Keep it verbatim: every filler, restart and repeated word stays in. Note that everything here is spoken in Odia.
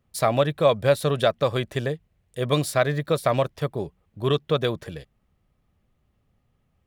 ସାମରିକ ଅଭ୍ୟାସରୁ ଜାତ ହୋଇଥିଲେ ଏବଂ ଶାରୀରିକ ସାମର୍ଥ୍ୟକୁ ଗୁରୁତ୍ୱ ଦେଉଥିଲେ ।